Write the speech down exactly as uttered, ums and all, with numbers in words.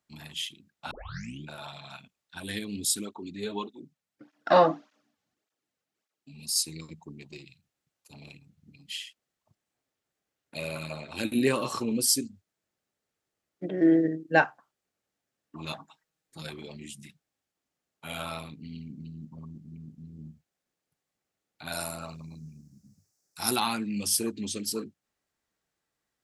ماشي. آآ هل هي ممثلة كوميدية برضه؟ آه. ممثلة كوميدية، تمام ماشي. آآ هل ليها أخ ممثل؟ لأ. لأ، طيب يبقى مش دي. آآ إمم، إمم، إمم، إمم، إمم. آمم هل ع مثلت مسلسل؟